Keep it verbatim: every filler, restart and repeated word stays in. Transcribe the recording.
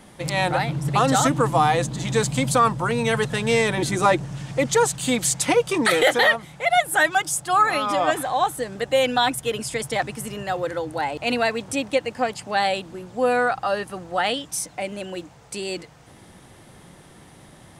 And right? unsupervised, job. She just keeps on bringing everything in, and she's like, it just keeps taking it. Um, it had so much storage. Oh. It was awesome. But then Mark's getting stressed out because he didn't know what it all weighed. Anyway, we did get the coach weighed. We were overweight, and then we did